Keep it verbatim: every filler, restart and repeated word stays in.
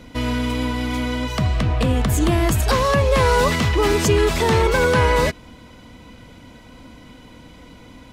It's yes or no, won't you come along?